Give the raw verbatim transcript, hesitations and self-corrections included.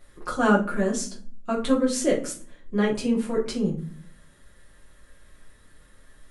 Cloudcrest, October sixth, nineteen fourteen.